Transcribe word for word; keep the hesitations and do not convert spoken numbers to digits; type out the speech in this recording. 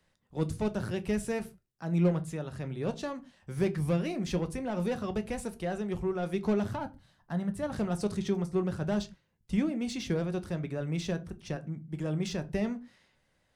רודפות אחרי כסף, אני לא מציע לכם להיות שם, וגברים שרוצים להרוויח הרבה כסף, כי אז הם יוכלו להביא כל אחת, אני מציע לכם לעשות חישוב מסלול מחדש, תהיו עם מישהי שאוהבת אתכם בגלל מי, שאת, ש... בגלל מי שאתם,